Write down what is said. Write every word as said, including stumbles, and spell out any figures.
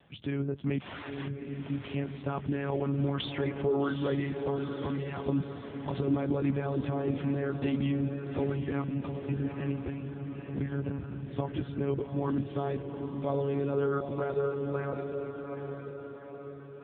Stu, that's me. You Can't Stop Now, one more straightforward right song from the album. Also My Bloody Valentine from their debut. Going down, isn't anything weird. Soft as snow but warm inside, following another rather loud